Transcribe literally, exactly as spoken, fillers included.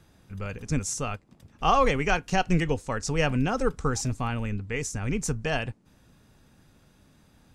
but it's gonna suck. Oh, okay, we got Captain Gigglefart, so we have another person finally in the base now. He needs a bed.